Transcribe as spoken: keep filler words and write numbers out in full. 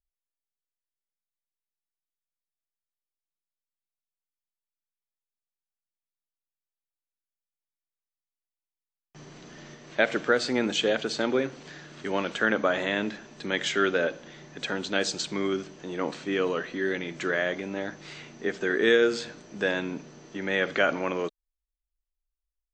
After pressing in the shaft assembly, you want to turn it by hand to make sure that it turns nice and smooth and you don't feel or hear any drag in there. If there is, then you may have gotten one of those